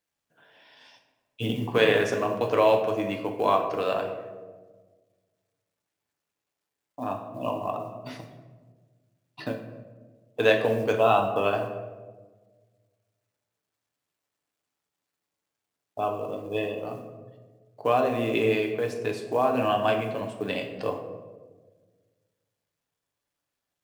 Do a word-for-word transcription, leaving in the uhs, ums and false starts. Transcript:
cinque sembra un po' troppo, ti dico quattro dai. Ah, meno male. Ed è comunque tanto, eh. Cavolo, davvero? Quale di queste squadre non ha mai vinto uno scudetto?